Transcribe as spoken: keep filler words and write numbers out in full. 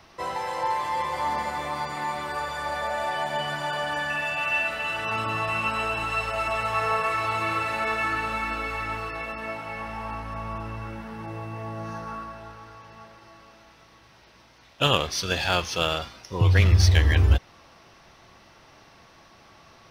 Oh, so they have uh, little rings going around.